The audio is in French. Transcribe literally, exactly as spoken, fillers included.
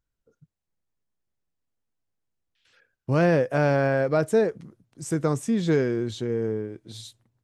Ouais, euh, bah tu sais, ces temps-ci, je, je,